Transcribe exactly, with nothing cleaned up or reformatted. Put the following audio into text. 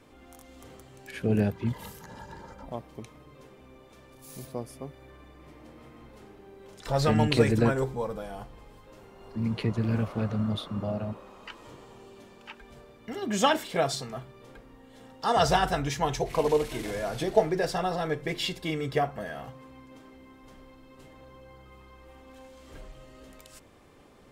Şöyle yapayım. Attım. Nasıl atsam? Kazanmamıza ihtimal yok bu arada ya. Senin kedilere faydan olsun bari. Hı, güzel fikir aslında. Ama zaten düşman çok kalabalık geliyor ya. Cekon bir de sana zahmet backshit gaming yapma ya.